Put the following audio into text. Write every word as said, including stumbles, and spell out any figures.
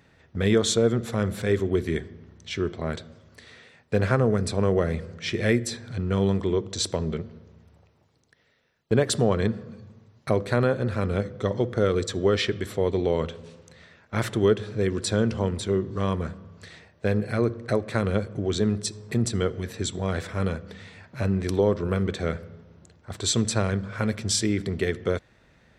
"May your servant find favor with you," she replied. Then Hannah went on her way. She ate and no longer looked despondent. The next morning, Elkanah and Hannah got up early to worship before the Lord. Afterward, they returned home to Ramah. Then El- Elkanah was int- intimate with his wife Hannah, and the Lord remembered her. After some time, Hannah conceived and gave birth.